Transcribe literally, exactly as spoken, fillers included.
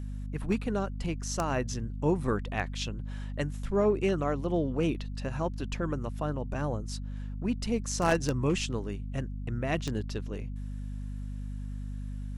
If we cannot take sides in overt action and throw in our little weight to help determine the final balance, we take sides emotionally and imaginatively.